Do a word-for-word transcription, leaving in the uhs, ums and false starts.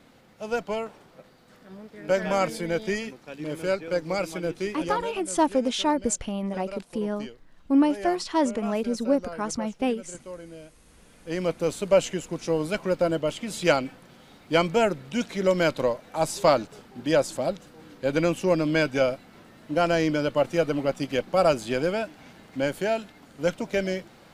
I thought I had suffered the sharpest pain that I could feel when my first husband laid his whip across my face. Jam bërë dy kilometra asfalt, mbi asfalt, e denoncuar në media nga ana ime dhe Partia Demokratike para zgjedhjeve, me fjalë, dhe këtu kemi